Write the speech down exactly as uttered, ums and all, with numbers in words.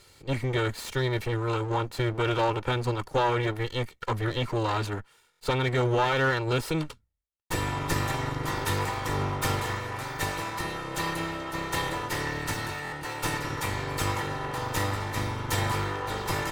You can go extreme if you really want to, but it all depends on the quality of your, e of your equalizer. So I'm going to go wider and listen.